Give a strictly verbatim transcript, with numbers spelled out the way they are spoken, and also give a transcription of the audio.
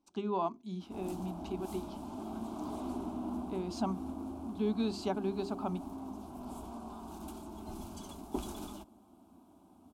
skrive om i øh, min P H D, øh, som lykkedes, jeg lykkedes at komme i